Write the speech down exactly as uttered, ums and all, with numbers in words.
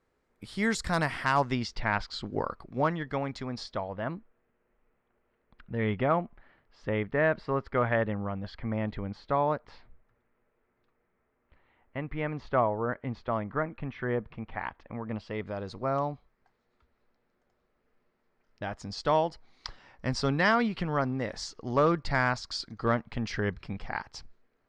here's kind of how these tasks work. One, you're going to install them. There you go. Save dev. So let's go ahead and run this command to install it. npm install. We're installing grunt contrib concat, and we're going to save that as well. That's installed. And so now you can run this load tasks grunt contrib concat.